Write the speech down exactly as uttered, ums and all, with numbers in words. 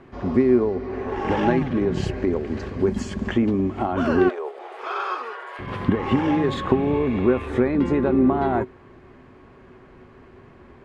Veil the nightmare spelled with scream and wail. The hideous chord were frenzied and mad.